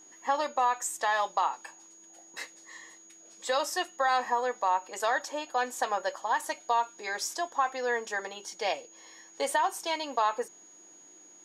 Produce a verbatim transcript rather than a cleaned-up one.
Hellerbach style Bach. Josef Brauheller Bock is our take on some of the classic Bock beers still popular in Germany today. This outstanding Bock is